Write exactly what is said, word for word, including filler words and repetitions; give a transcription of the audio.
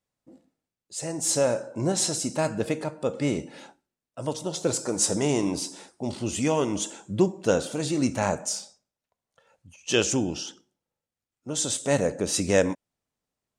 sense necessitat de fer cap paper amb els nostres cansaments, confusions, dubtes, fragilitats. Jesús no s'espera que siguem